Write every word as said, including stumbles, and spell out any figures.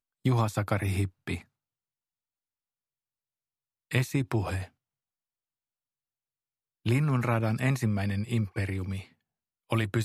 Juha-Sakari Hippi. Esipuhe. Linnunradan ensimmäinen imperiumi oli pysynyt